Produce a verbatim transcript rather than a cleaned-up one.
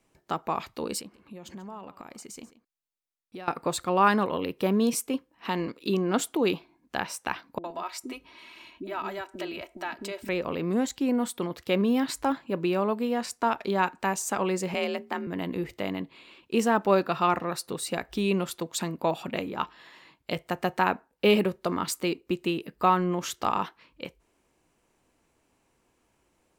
tapahtuisi, jos ne valkaisisi. Ja koska Lionel oli kemisti, hän innostui tästä kovasti ja ajatteli, että Jeffrey oli myös kiinnostunut kemiasta ja biologiasta, ja tässä olisi heille tämmöinen yhteinen isä-poika-harrastus ja kiinnostuksen kohde, ja että tätä ehdottomasti piti kannustaa.